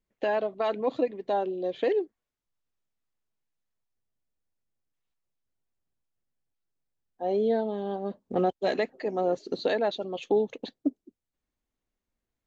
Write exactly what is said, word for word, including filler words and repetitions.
تعرف بقى المخرج بتاع الفيلم؟ ايوه، ما ما انا سألك ما سؤال عشان مشهور.